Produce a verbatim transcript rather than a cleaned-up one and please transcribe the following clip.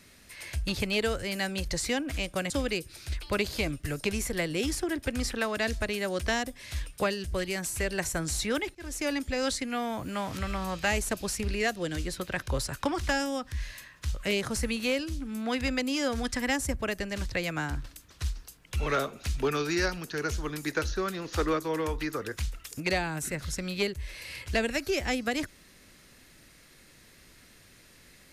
ingeniero en administración, eh, con sobre, por ejemplo, qué dice la ley sobre el permiso laboral para ir a votar, cuáles podrían ser las sanciones que reciba el empleador si no, no, no nos da esa posibilidad, bueno, y eso otras cosas. ¿Cómo está, eh, José Miguel? Muy bienvenido, muchas gracias por atender nuestra llamada. Hola, buenos días, muchas gracias por la invitación y un saludo a todos los auditores. Gracias, José Miguel. La verdad que hay varias